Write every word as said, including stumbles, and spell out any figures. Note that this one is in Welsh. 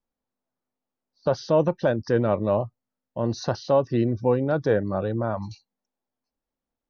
Syllodd y plentyn arno, ond syllodd hi'n fwy na dim ar ei mam.